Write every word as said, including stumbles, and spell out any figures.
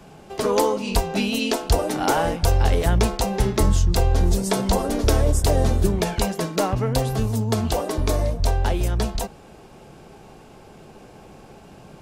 prohibí. I, I am including su doing things that lovers do. I am